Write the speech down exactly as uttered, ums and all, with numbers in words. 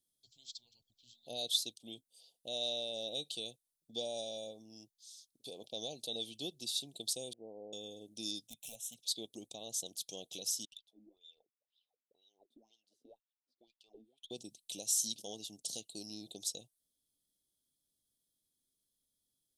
Je sais plus, justement, j'en peux plus du nom. Ah, tu sais plus. Euh, ok. Bah, hum, pas, pas mal. T'en as vu d'autres, des films comme ça, genre euh, des, des classiques? Parce que Le Parrain, c'est un petit peu un classique et tout. Euh, Rouen de Roi, Roi et Kangourou, tu vois, des, des classiques, vraiment des films très connus comme ça.